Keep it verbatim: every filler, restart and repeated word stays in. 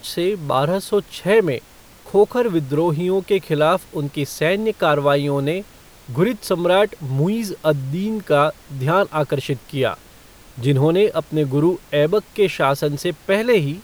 से बारह सौ छः में खोखर विद्रोहियों के खिलाफ उनकी सैन्य कार्रवाइयों ने घुरिद सम्राट मुइज़ अद-दीन का ध्यान आकर्षित किया, जिन्होंने अपने गुरु ऐबक के शासन से पहले ही